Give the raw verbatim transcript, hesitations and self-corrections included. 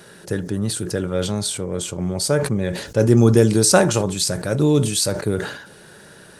tel pénis ou tel vagin sur, sur mon sac, mais t'as des modèles de sacs, genre du sac à dos, du sac, euh,